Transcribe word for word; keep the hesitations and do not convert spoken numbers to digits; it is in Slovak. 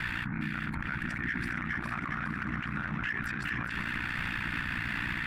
praktickejšiu stránku, ako, ako to najlepšie cestovať.